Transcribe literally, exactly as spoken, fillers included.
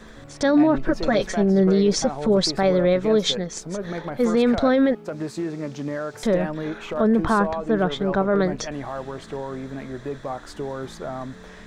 Still more perplexing than the use of force by the revolutionists is the employment on the part of the Russian government. Any hardware store, even at your big box stores. Um,